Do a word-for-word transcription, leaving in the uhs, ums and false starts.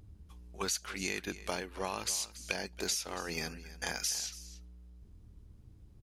was created by Ross Bagdasarian S.